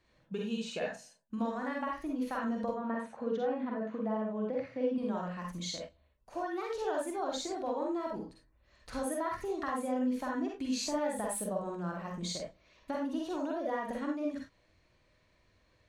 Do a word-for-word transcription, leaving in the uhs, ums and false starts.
به هیچ کس. مامانم وقتی میفهمه بابام از کجا این همه پول درآورده خیلی ناراحت میشه. کلا که راضی به آشتی بابام نبود. تازه وقتی این قضیه رو میفهمه بیشتر از دست بابام ناراحت میشه و میگه که اونا به درد هم نمیخوره.